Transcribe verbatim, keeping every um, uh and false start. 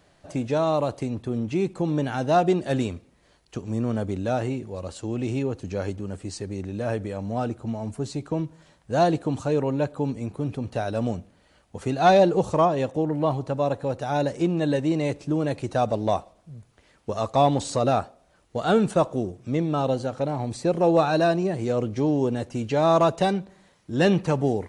تجارة تنجيكم من عذاب أليم تؤمنون بالله ورسوله وتجاهدون في سبيل الله بأموالكم وأنفسكم ذلكم خير لكم إن كنتم تعلمون. وفي الآية الأخرى يقول الله تبارك وتعالى إن الذين يتلون كتاب الله وأقاموا الصلاة وأنفقوا مما رزقناهم سرا وعلانية يرجون تجارة لن تبور